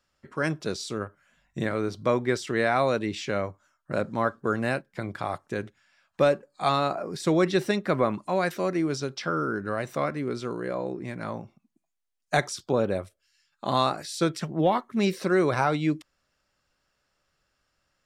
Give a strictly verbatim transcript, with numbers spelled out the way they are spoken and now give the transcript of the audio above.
Apprentice, or, you know, this bogus reality show that Mark Burnett concocted. But uh, so what'd you think of him? Oh, I thought he was a turd, or I thought he was a real, you know, expletive. Uh, so to walk me through how you